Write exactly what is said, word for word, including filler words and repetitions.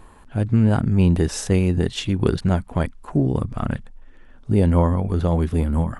I do not mean to say that she was not quite cool about it. Leonora was always Leonora.